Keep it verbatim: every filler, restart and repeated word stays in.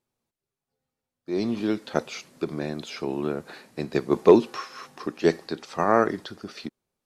The angel touched the man's shoulder, and they were both projected far into the future.